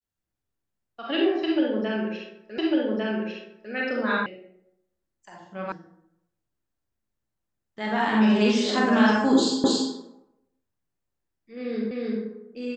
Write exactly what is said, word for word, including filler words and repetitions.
تقريبًا فيلم المدمر، فيلم المدمر سمعته مع صح، برافو ع ده بقى ما يتهيأليش حد ما يعرفوش. إمم، إمم.